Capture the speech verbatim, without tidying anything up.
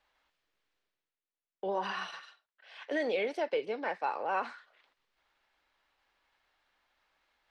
哇，那你是在北京买房了？